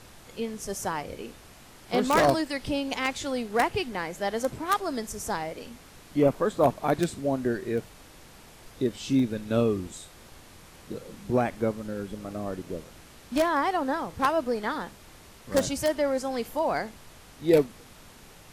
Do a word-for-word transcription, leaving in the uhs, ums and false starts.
in society. And Martin off, Luther King actually recognized that as a problem in society. Yeah, first off, I just wonder if if she even knows the black governor is a minority governor. Yeah, I don't know. Probably not. Because right. she said there was only four. Yeah,